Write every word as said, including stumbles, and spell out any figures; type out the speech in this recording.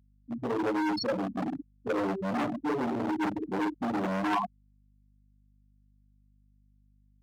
seventeen. So I'm not sure